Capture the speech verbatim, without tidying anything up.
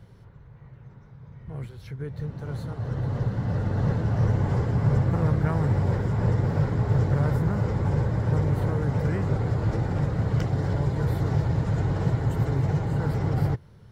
Може ще бъде интересантно. Първа брама е празна, там условия три.